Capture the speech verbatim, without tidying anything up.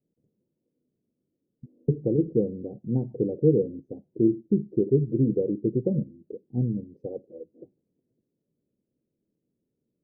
In questa leggenda nacque la credenza che il picchio che grida ripetutamente annuncia la pioggia.